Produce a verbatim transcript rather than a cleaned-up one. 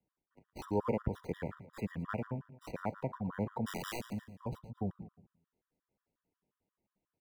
Su obra posterior, sin embargo, se harta como ver cómo se hacen dos boom.